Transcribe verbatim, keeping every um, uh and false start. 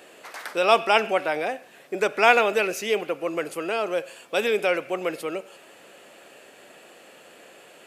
இதெல்லாம் பிளான் போட்டாங்க. இந்த பிளானை வந்து எனக்கு சிஎம்கிட்ட ஃபோன் பண்ணி சொன்னேன். அவர் வதிலிங்கத்தாவோட ஃபோன் பண்ணி சொன்னோம்.